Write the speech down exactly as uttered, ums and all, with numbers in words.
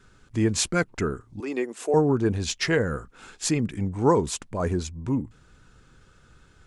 The inspector, leaning forward in his chair, seemed engrossed by his boot.